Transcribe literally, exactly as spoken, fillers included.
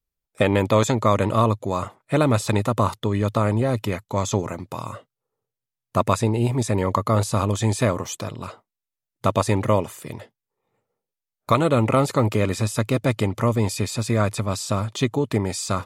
Ennen toisen kauden alkua elämässäni tapahtui jotain jääkiekkoa suurempaa. Tapasin ihmisen, jonka kanssa halusin seurustella. Tapasin Rolfin. Kanadan ranskankielisessä Quebecin provinssissa sijaitsevassa Chicoutimissä